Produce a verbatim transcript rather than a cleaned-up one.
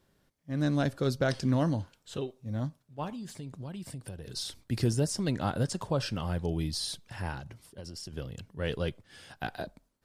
and then life goes back to normal. So, you know, why do you think, why do you think that is? Because that's something, I, that's a question I've always had as a civilian, right? Like, I,